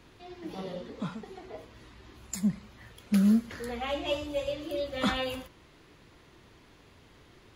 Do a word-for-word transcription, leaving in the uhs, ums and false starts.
Ừ. Hay hay em